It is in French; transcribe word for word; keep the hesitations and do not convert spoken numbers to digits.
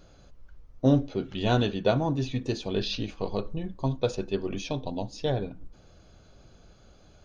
On peut bien évidemment discuter sur les chiffres retenus quant à cette évolution tendancielle.